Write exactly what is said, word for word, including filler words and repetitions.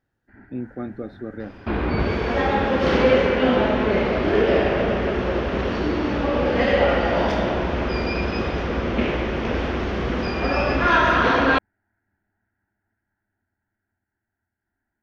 en cuanto a su reacción.